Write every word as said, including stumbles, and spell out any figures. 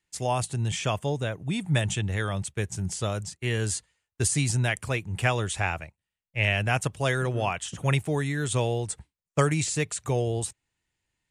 It's lost in the shuffle that we've mentioned here on Spits and Suds is the season that Clayton Keller's having. And that's a player to watch. twenty-four years old, thirty-six goals.